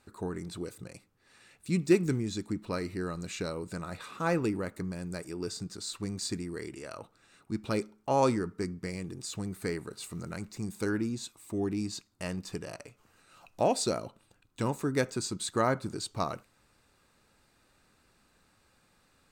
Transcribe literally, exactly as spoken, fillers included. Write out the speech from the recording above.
recordings with me. If you dig the music we play here on the show, then I highly recommend that you listen to Swing City Radio. We play all your big band and swing favorites from the nineteen thirties, forties, and today. Also, don't forget to subscribe to this pod.